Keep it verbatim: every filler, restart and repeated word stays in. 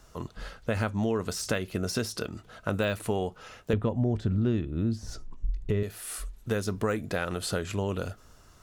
they have more of a stake in the system, and therefore they've got more to lose if there's a breakdown of social order.